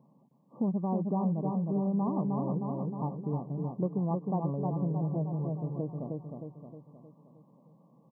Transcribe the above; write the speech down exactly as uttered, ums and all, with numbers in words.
What have I done that is here now? Asked the other, looking up suddenly at him in her position.